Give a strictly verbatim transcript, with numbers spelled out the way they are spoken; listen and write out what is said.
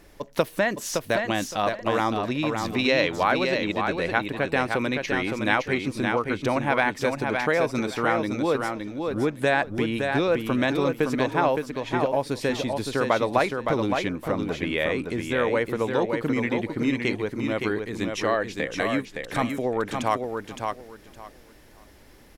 The fence, the fence that went up that around the Leeds around V A. Why was it needed? Did they have to cut down so many trees? Now patients and workers don't have access to the trails in the surrounding woods. Would that be good for mental and physical health? She also says she's disturbed by the light pollution from the V A. Is there a way for the local community to communicate with whomever is in charge there? Now, you've come forward to talk